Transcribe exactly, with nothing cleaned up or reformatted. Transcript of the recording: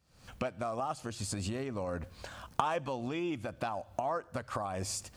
But the last verse, he says, yea, Lord, I believe that thou art the Christ,